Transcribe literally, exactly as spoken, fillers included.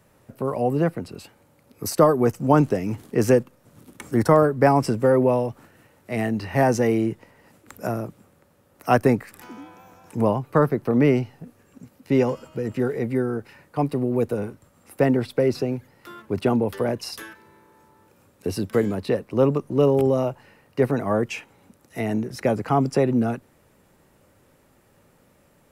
for all the differences. Let's start with one thing, is that the guitar balances very well and has a, uh, I think, well, perfect for me feel. But if you're, if you're comfortable with a Fender spacing with jumbo frets, this is pretty much it. A little bit, little uh, different arch, and it's got the compensated nut.